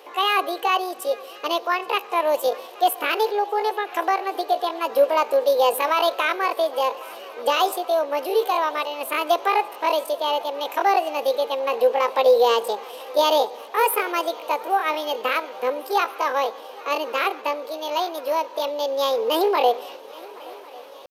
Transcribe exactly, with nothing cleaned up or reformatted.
કયા અધિકારી છે અને કોન્ટ્રાક્ટરો છે કે સ્થાનિક લોકોને પણ ખબર નથી કે તેમના ઝૂંપડા તૂટી ગયા. સવારે કામ અર્થે જાય છે તેઓ મજૂરી કરવા માટે અને સાંજે પરત ફરે છે ત્યારે તેમને ખબર જ નથી કે તેમના ઝૂંપડા પડી ગયા છે. ત્યારે અસામાજિક તત્વો આવીને ધાક ધમકી આપતા હોય અને ધાક ધમકીને લઈને જો તેમને ન્યાય નહીં મળે